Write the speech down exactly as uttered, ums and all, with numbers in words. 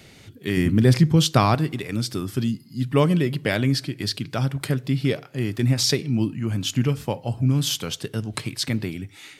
Øh, men lad os lige prøve at starte et andet sted, fordi i et blogindlæg i Berlingske, Eskild, der har du kaldt det her, øh, den her sag mod Johan Schlüter for århundredets største advokatskandale.